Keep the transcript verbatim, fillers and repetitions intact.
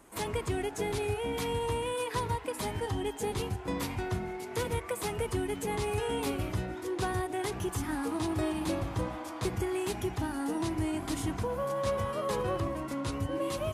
संग जुड़ चले हवा के संग उड़ चले, तुरक संग जुड़ चले बादल की छाँव में, तितली के पाँव में खुशबू मेरे